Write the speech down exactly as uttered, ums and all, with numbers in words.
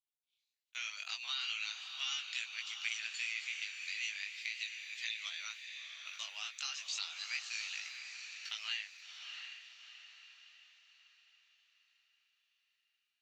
เอออาม่าเรานะว่าเกิดมากี่ปีแล้วเคยเคยเห็นไอ้นี่ไหมเคยเห็นแผ่นดินไหวปะมันบอกว่าเก้าสิบสามยังไม่เคยเลยครั้งแรก